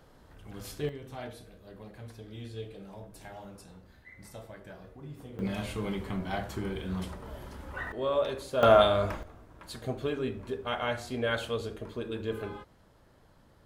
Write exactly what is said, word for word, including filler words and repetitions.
With stereotypes, like when it comes to music and all the talent and, and stuff like that, like what do you think of Nashville when you come back to it? And like, well, it's uh, it's a completely. Di- I, I see Nashville as a completely different